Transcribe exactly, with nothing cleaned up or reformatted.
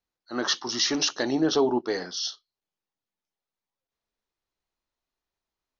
En exposicions canines europees.